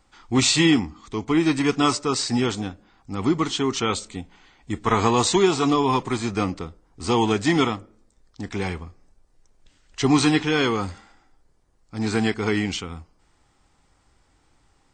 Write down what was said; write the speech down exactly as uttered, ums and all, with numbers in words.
Усім, хто прийде дев'ятнадцятого снежня на виборчі участки і проголосує за нового президента, за Володимира Некляєва. Чому за Некляєва, а не за некого іншого?